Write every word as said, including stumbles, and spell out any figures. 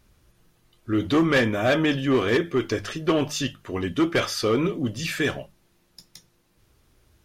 Le domaine à améliorer peut être identique pour les deux personnes ou différent.